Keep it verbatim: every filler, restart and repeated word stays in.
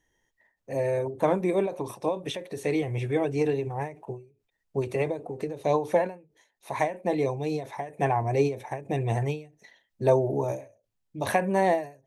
آه وكمان بيقول لك الخطوات بشكل سريع، مش بيقعد يرغي معاك وي- ويتعبك وكده. فهو فعلا في حياتنا اليومية، في حياتنا العملية، في حياتنا المهنية، لو آه، خدنا